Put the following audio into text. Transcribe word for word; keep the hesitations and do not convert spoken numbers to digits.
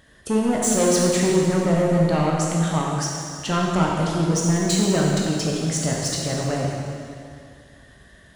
Seeing that slaves were treated no better than dogs and hogs, John thought that he was none too young to be taking steps to get away.